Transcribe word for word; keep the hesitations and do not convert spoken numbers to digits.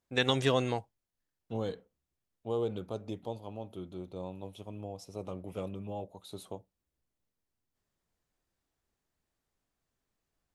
d'un environnement. Ouais, ouais, ouais, ne pas dépendre vraiment de, de- d'un environnement, c'est ça, d'un gouvernement ou quoi que ce soit.